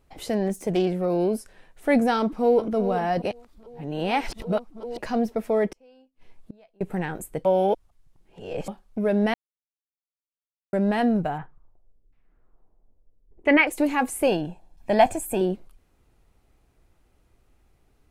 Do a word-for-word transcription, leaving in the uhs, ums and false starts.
exceptions to these rules. For example, the word comes before a T, yet you pronounce the T. Remember. Remember. The next we have C, the letter C.